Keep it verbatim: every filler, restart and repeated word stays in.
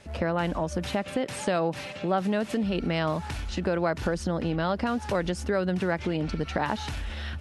Caroline also checks it, so love notes and hate mail should go to our personal email accounts or just throw them directly into the trash.